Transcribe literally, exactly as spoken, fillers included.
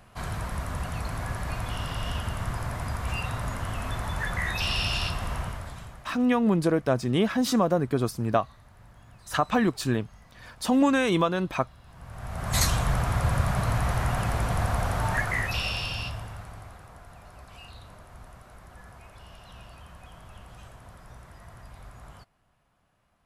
학력 문제를 따지니 한심하다 느껴졌습니다. 사팔육칠 님, 청문회에 임하는 박